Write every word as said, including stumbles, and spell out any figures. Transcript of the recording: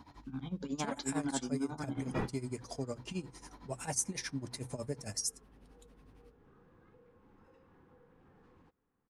چرا ارزهای تبلیغاتی یک خوراکی با اصلش متفاوت است؟